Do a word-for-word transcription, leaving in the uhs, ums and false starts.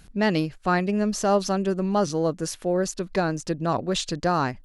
Many, finding themselves under the muzzle of this forest of guns, did not wish to die.